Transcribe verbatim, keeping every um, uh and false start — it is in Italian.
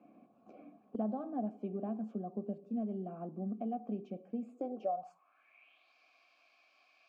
La donna raffigurata sulla copertina dell'album è l'attrice Kristen Johnston.